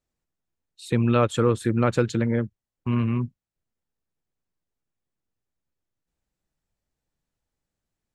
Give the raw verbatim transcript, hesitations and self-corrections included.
शिमला, चलो शिमला चल चलेंगे। हम्म हम्म।